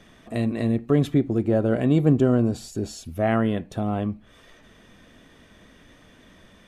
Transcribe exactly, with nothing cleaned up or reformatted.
and and it brings people together. And even during this this variant time,